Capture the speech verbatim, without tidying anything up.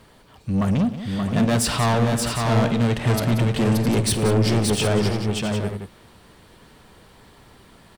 money, money. And that's how that's how uh, you know it helps me to get the exposure which I which I